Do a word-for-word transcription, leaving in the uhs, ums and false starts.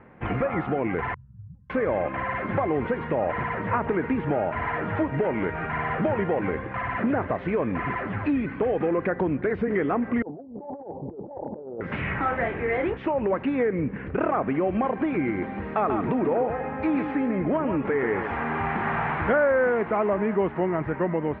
béisbol, boxeo, baloncesto, atletismo, fútbol, voleibol, natación y todo lo que acontece en el amplio mundo. All right, you ready? Solo aquí en Radio Martí, al duro y sin guantes. ¿Qué tal, amigos? Pónganse cómodos.